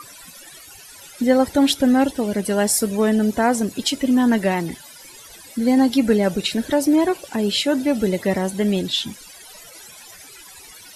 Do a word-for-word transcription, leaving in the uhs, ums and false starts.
Дело в том, что Мёртл родилась с удвоенным тазом и четырьмя ногами. Две ноги были обычных размеров, а еще две были гораздо меньше.